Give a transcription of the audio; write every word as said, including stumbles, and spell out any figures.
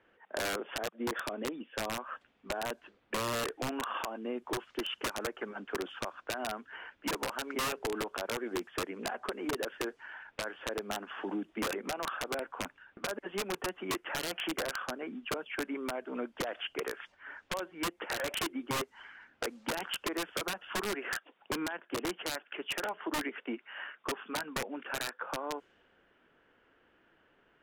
فردی خانه‌ای ساخت، بعد به اون خانه گفتش که حالا که من تو رو ساختم بیا با هم یه قول و قراری بگذاریم، نکنه یه دفعه بر سر من فرود بیاری، منو خبر کن. بعد از یه مدتی یه ترکی در خانه ایجاد شد، این مرد اونو گچ گرفت، باز یه ترک دیگه و گچ گرفت و بعد فرو ریخت. این مرد گله کرد که چرا فرو ریختی؟ گفت من با اون ترک ها